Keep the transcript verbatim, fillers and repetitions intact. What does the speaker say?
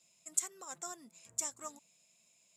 ชั้นม.ต้นจากโรง